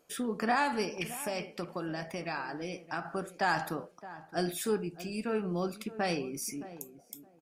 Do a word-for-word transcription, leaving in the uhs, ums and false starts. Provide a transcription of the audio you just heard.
Il suo grave effetto collaterale ha portato al suo ritiro in molti paesi.